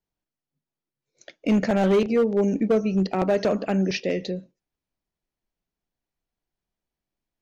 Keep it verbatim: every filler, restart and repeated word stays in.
In Cannaregio wohnen überwiegend Arbeiter und Angestellte.